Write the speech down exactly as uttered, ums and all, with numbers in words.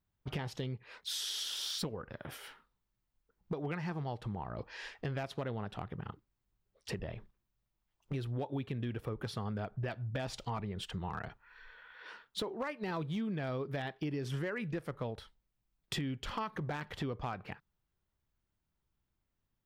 podcasting, sort of. But we're going to have them all tomorrow. And that's what I want to talk about today, is what we can do to focus on that, that best audience tomorrow. So right now, you know that it is very difficult to talk back to a podcast.